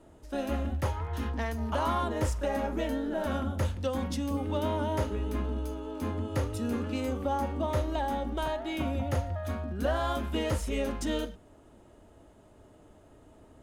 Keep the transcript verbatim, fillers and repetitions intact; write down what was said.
Fair and honest, fair in love. Don't you worry to give up on love, my dear. Love is here to